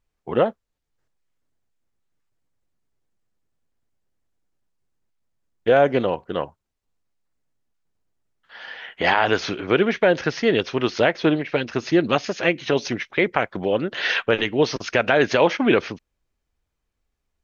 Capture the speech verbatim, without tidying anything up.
oder? Ja, genau, genau. Ja, das würde mich mal interessieren. Jetzt, wo du es sagst, würde mich mal interessieren, was ist eigentlich aus dem Spreepark geworden? Weil der große Skandal ist ja auch schon wieder fünf.